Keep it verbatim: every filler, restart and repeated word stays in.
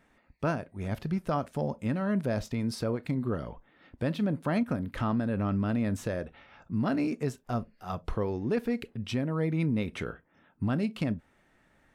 But we have to be thoughtful in our investing so it can grow. Benjamin Franklin commented on money and said, "Money is of a prolific, generating nature. Money can